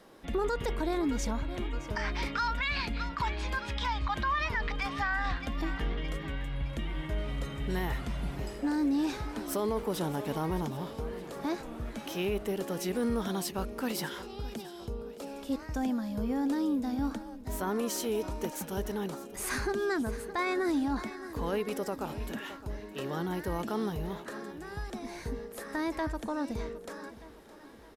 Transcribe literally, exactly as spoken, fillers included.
戻ってこれるんでしょ？ごめん、こっちの付き合い断れなくてさ。え？ねえ。何？その子じゃなきゃダメなの？え？聞いてると自分の話ばっかりじゃん。きっと今余裕ないんだよ。寂しいって伝えてないの？そんなの伝えないよ。恋人だからって言わないと分かんないよ。伝えたところで